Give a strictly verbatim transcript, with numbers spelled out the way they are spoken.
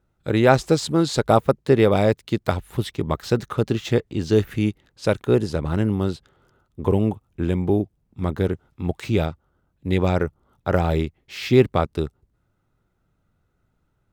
رِیاستَس منٛز ثقافت تہٕ رٮ۪وایت کہِ تحفظ کہِ مقصدٕ خٲطرٕ چھےٚ اضٲفی سرکٲرۍ زبانَن منٛز گُرونگ، لِمبُو، مگر، مُکھیا، نیوار، رائے، شیرپا تہٕ